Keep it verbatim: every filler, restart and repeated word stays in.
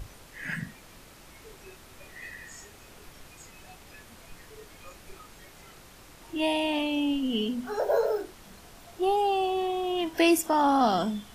Yay! Yay! Baseball!